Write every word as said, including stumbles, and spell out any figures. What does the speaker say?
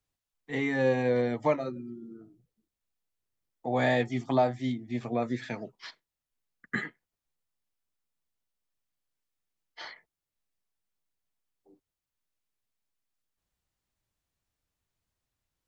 Et euh, voilà, euh, ouais, vivre la vie, vivre la vie, frérot.